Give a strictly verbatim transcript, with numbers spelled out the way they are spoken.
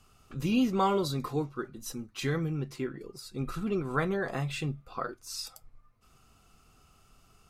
These models incorporated some German materials, including Renner action parts.